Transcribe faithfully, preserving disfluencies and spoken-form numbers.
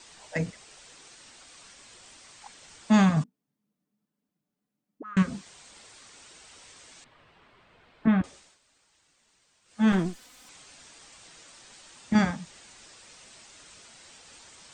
はい。うん。うん。うん。うん。うん。